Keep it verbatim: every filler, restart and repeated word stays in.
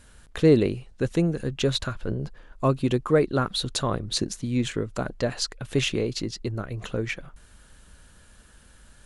Clearly, the thing that had just happened argued a great lapse of time since the user of that desk officiated in that enclosure.